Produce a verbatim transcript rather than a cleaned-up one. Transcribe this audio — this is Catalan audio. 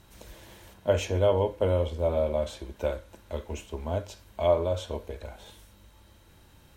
Això era bo per als de la ciutat, acostumats a les òperes.